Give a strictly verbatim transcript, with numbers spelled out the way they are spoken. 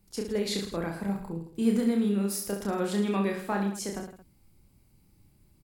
w cieplejszych porach roku. Jedyny minus to to, że nie mogę chwalić się tak